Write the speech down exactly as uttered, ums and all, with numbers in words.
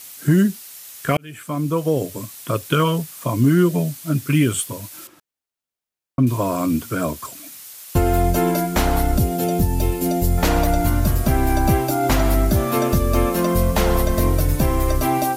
Hu kan ich van der Rohre, dat Dörr van Mürer en Pliester, andere Handwerker.